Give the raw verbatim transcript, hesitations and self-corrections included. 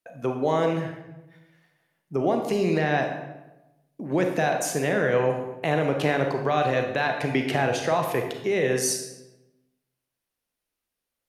the one, the one thing that with that scenario and a mechanical broadhead that can be catastrophic is